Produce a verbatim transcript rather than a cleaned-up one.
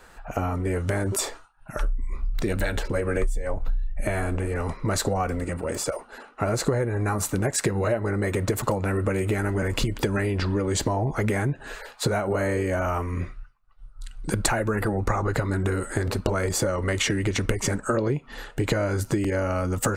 um, the event, or the event Labor Day sale, and you know, my squad in the giveaway. So all right, let's go ahead and announce the next giveaway. I'm going to make it difficult on everybody again. I'm going to keep the range really small again, so that way um, the tiebreaker will probably come into into play. So make sure you get your picks in early, because the uh, the first